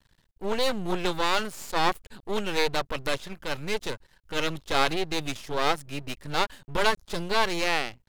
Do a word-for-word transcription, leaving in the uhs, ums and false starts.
उ'नें मुल्लवान साफ्ट हुनरै दा प्रदर्शन करने च कर्मचारियें दे विश्वास गी दिक्खना बड़ा चंगा रेहा ऐ।